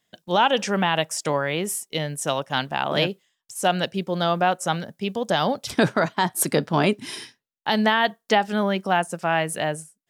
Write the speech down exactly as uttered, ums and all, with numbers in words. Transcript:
A lot of dramatic stories in Silicon Valley, yeah. Some that people know about, some that people don't. That's a good point. And that definitely classifies as